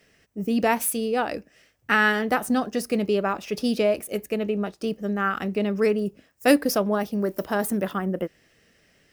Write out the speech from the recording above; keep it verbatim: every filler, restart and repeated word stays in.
the best C E O. And that's not just going to be about strategics. It's going to be much deeper than that. I'm going to really focus on working with the person behind the business.